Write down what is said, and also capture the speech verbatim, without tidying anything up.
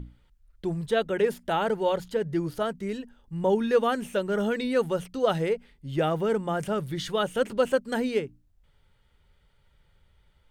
तुमच्याकडे स्टार वॉर्सच्या दिवसांतील मौल्यवान संग्रहणीय वस्तू आहे यावर माझा विश्वासच बसत नाहीये.